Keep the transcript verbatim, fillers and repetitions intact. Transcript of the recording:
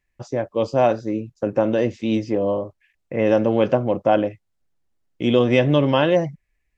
hacía cosas así, saltando edificios, eh, dando vueltas mortales. Y los días normales,